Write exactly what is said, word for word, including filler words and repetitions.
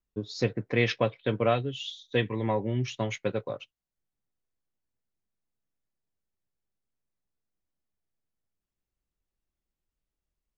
cerca de três, quatro temporadas, sem problema algum, estão espetaculares.